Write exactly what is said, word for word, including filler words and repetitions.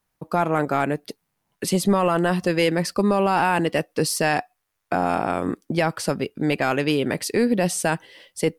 Karlankaan nyt, siis me ollaan nähty viimeksi, kun me ollaan äänitetty se ää, jakso, mikä oli viimeksi yhdessä, sit